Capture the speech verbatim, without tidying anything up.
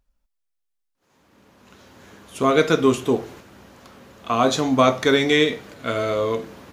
स्वागत है दोस्तों। आज हम बात करेंगे